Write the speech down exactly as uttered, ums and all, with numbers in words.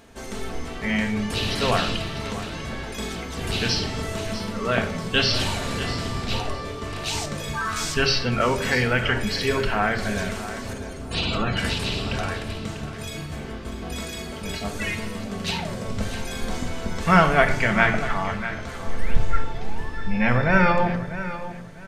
And still aren't. Just, just, just, just an okay electric and steel type and an electric type. Well, I can get a Magnicon. You never know.